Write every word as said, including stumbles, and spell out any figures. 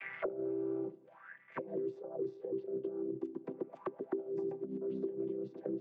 Fire size, center done. This is the first image was ten